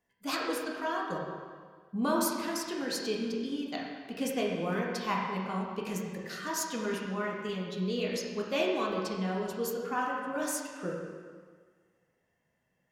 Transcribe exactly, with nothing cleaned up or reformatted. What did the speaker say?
That was the problem. Most customers didn't either because they weren't technical, because the customers weren't the engineers. What they wanted to know is, was the product rust-proof?